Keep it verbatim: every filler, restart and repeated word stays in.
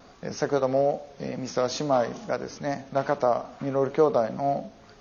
先ほども三沢姉妹がですね、中田稔兄弟の